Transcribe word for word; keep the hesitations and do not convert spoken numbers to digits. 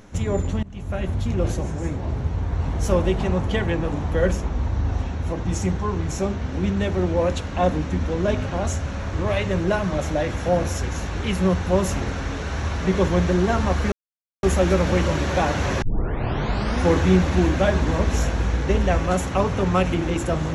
twenty or twenty-five kilos of weight. So they cannot carry another person. For this simple reason, we never watch adult people like us riding llamas like horses. It's not possible. Because when the llama feels a lot of weight on the back for being pulled by ropes, the llamas automatically lays down